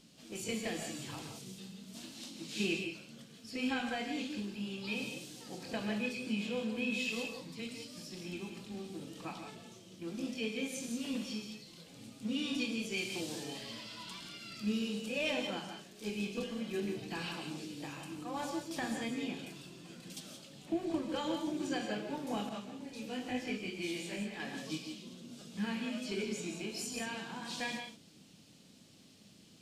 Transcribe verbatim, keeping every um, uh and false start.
essential okay twihangari turine okutamanyishwa ijo mesho cyo kituzira kutunguka yo nigeze nyingi nyingi nizetoro ni deva ebito kubyoni utahamita kawazo Tanzania kunkurgaho kunguzaga kumwaka kumuri batashetegereza inaji nta hikire bizibefya atani